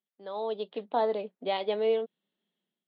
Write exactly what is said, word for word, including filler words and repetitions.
No, oye, qué padre. Ya, ya me dieron.